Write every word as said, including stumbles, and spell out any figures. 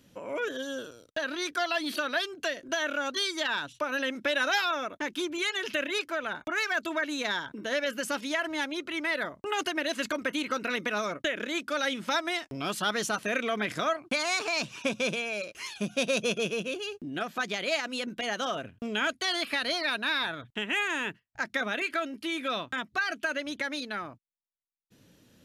¡Uy! ¡Terrícola insolente! ¡De rodillas! ¡Por el emperador! ¡Aquí viene el terrícola! ¡Prueba tu valía! Debes desafiarme a mí primero. No te mereces competir contra el emperador. ¡Terrícola infame! ¿No sabes hacerlo mejor? No fallaré a mi emperador. ¡No te dejaré ganar! ¡Acabaré contigo! ¡Aparta de mi camino!